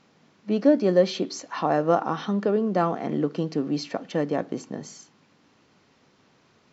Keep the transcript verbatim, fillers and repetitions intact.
bigger dealerships however are hunkering down and looking to restructure their business